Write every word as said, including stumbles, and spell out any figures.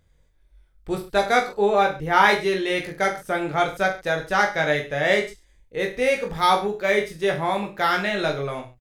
पुस्तकक ओ अध्याय जे लेखकक संघर्षक चर्चा करैत अछि एतेक भावुक अछि जे हम कानय लगलहुँ।